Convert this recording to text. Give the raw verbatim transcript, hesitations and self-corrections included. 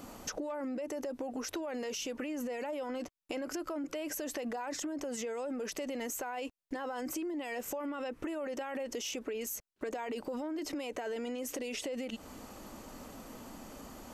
Shkuar mbetet e përkushtuar ndaj Shqipërisë dhe rajonit e në këtë kontekst është e gatshme të zgjerojë mbështetjen e saj në avancimin e reformave prioritare të Shqipërisë. Kryetari i Kuvendit Meta dhe Ministri i Shtetit